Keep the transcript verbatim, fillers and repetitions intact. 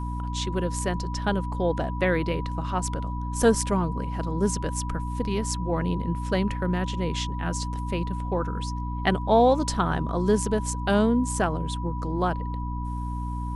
She would have sent a ton of coal that very day to the hospital. So strongly had Elizabeth's perfidious warning inflamed her imagination as to the fate of hoarders, and all the time Elizabeth's own cellars were glutted.